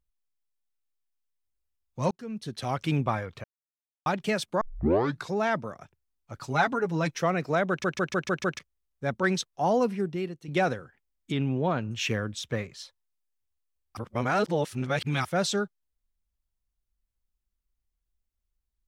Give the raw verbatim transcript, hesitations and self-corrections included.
Welcome to Talking Biotech, podcast brought by Collabora, a collaborative electronic laboratory that brings all of your data together in one shared space. Professor.